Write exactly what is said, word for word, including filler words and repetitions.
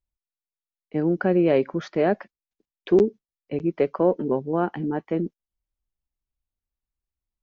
Egunkaria ikusteak tu egiteko gogoa ematen